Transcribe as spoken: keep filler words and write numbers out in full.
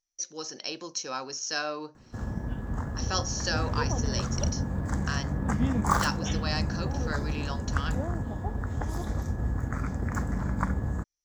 wasn't able to. I was so, I felt so isolated, and that was the way I coped for a really long time.